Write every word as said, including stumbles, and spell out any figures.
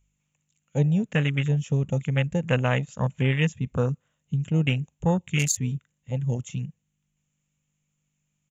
A new television show documented the lives of various people, including Poh Kay Swee and Ho Ching.